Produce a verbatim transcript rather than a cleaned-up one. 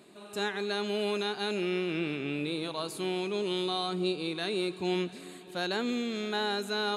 تعلمون أني رسول الله إليكم فلما زاغوا